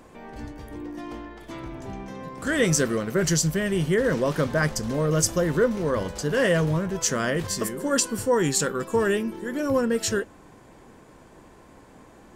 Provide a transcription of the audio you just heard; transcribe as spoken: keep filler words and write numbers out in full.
Greetings everyone, Adventures Infinity here, and welcome back to more Let's Play RimWorld. Today I wanted to try to... Of course, before you start recording, you're going to want to make sure